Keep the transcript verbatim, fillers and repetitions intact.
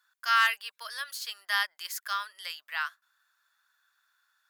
ꯀꯥꯔꯒꯤ ꯄꯣꯠꯂꯝꯁꯤꯡꯗ ꯗꯤꯁꯀꯥꯎꯟꯠ ꯂꯩꯕ꯭ꯔꯥ?